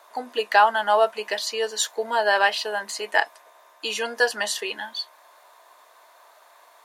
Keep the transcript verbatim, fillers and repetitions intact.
complicar una nova aplicació d'escuma de baixa densitat i juntes més fines.